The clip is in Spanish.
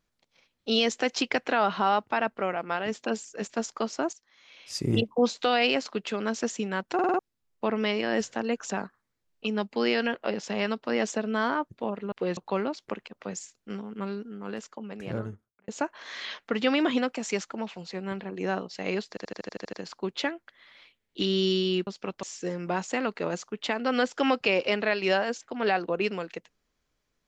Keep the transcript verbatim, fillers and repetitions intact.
Y esta chica trabajaba para programar estas, estas cosas y Sí. justo ella escuchó un asesinato por medio de esta Alexa y no pudieron, o sea, ella no podía hacer nada por los pues, protocolos porque pues no, no, no les convenía a la Claro. empresa. Pero yo me imagino que así es como funciona en realidad, o sea, ellos te, te- te- te- te escuchan y los protocolos en base a lo que va escuchando, no es como que en realidad es como el algoritmo el que te